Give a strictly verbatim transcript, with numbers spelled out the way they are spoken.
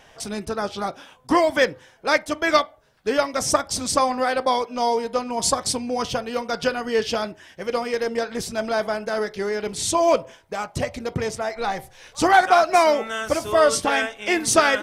International. Grooving. Like to big up the younger Saxon sound right about now. You don't know Saxon Motion, the younger generation. If you don't hear them yet, listen them live and direct. You hear them soon. They are taking the place like life. So right about now, for the first time, inside